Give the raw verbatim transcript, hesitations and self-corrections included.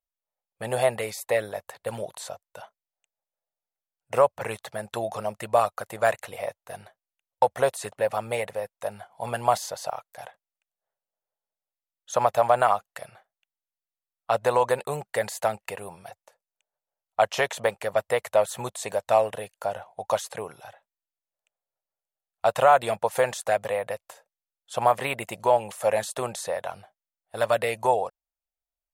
Men nu hände istället det motsatta. Dropprytmen tog honom tillbaka till verkligheten och plötsligt blev han medveten om en massa saker. Som att han var naken. Att det låg en unken stank i rummet. Att köksbänken var täckt av smutsiga tallrikar och kastruller. Att radion på fönsterbrädet, som han vridit igång för en stund sedan, eller var det igår,